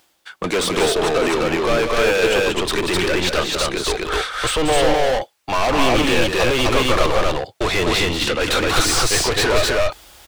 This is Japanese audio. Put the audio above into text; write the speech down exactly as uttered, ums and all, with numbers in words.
ゲストお二人を迎えてちょっとつけてみたりしたんですけど、その、まあ、ある意味でアメリカからのお返事いただいております。こちら